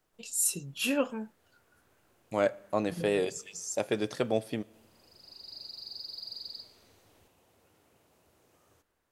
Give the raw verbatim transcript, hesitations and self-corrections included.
C'est dur, hein. Ouais, en effet, euh, c'est- ça fait de très bons films.